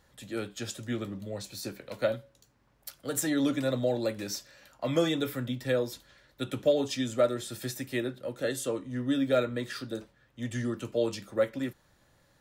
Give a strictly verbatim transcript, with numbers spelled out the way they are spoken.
to, uh, just to be a little bit more specific, okay? Let's say you're looking at a model like this, a million different details. The topology is rather sophisticated, okay? So you really got to make sure that you do your topology correctly.